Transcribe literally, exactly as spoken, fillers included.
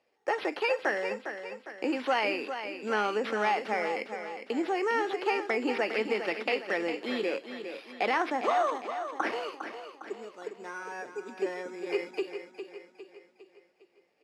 that's a caper. And he's like, no, this is a rat turd. And he's like, no, it's a caper. He's like, if it's a caper, then eat it. And I was like, oh. He was like, nah, we good, we good.